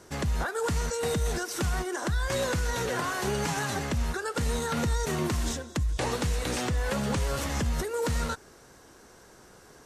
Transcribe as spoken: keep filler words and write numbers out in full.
I'm the way the eagles flying higher and higher. Gonna be a man in motion. All I need is a pair of wheels. Take me where my